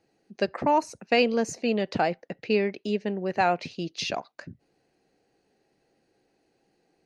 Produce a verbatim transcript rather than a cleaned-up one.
The cross-veinless phenotype appeared even without heat shock.